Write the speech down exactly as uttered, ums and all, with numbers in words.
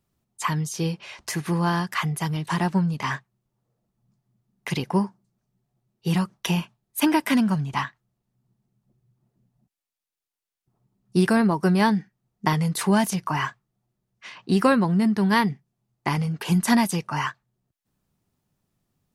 잠시 두부와 간장을 바라봅니다. 그리고 이렇게 생각하는 겁니다. 이걸 먹으면 나는 좋아질 거야. 이걸 먹는 동안 나는 괜찮아질 거야.